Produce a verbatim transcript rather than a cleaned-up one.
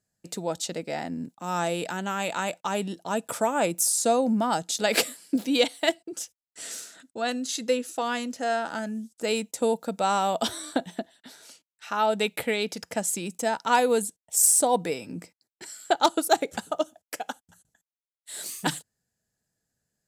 to watch it again. I and I I I, I cried so much. Like the end when she they find her and they talk about how they created Casita. I was sobbing. I was like, oh my god.